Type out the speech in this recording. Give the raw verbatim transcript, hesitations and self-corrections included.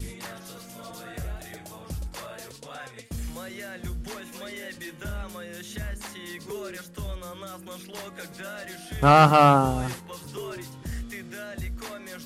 меня что снова я тревожу твою память. Моя любовь, моя беда, мое счастье и горе, что на нас нашло, когда решили ага. повздорить. Ты далеко между